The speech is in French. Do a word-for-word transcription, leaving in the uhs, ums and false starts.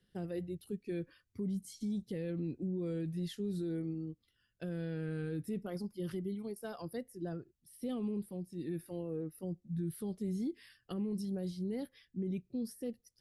ça va être des trucs euh, politiques euh, ou euh, des choses euh, euh, tu sais par exemple les rébellions et ça. En fait là c'est un monde fanta- euh, fan- euh, fan- de fantaisie, un monde imaginaire, mais les concepts